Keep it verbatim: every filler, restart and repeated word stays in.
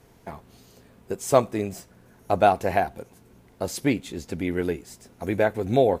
now that something's about to happen. A speech is to be released. I'll be back with more